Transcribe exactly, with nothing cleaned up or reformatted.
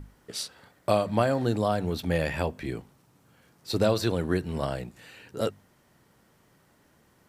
Yes. Uh, my only line was, "May I help you?" So that was the only written line. Uh,